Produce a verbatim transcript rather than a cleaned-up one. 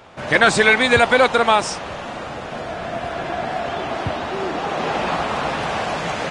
Que no se le olvide la pelota más.